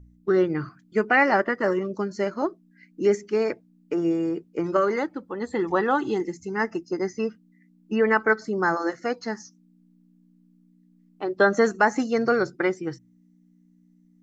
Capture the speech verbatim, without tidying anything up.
Bueno, yo para la otra te doy un consejo y es que eh, en Google tú pones el vuelo y el destino al que quieres ir y un aproximado de fechas. Entonces vas siguiendo los precios.